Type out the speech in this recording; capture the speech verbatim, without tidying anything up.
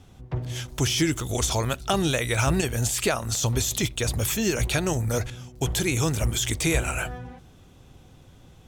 På Kyrkogårdsholmen anlägger han nu en skans som bestyckas med fyra kanoner och trehundra musketerare.